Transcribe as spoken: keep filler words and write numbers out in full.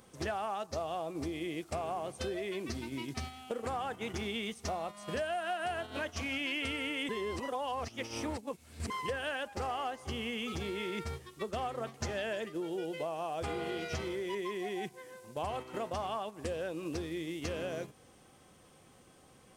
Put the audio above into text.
Взглядами косыми родились под свет ночи. Рожь ещё лет России в городке Любавичи. Окровавленные